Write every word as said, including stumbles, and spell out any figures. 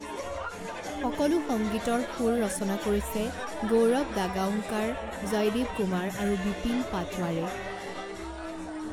সকলো সংগীতৰ সুৰ ৰচনা কৰিছে গৌৰৱ গাগাওঙ্কাৰ, জয়দেৱ কুমাৰ আৰু বিপিন পাটৱাৰে।